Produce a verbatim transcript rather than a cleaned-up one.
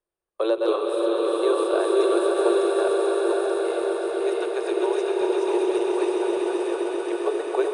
Hola a todos, bienvenidos a nuestro podcast. Esta ocasión vamos a tener un tipo de conversación tipo de encuesta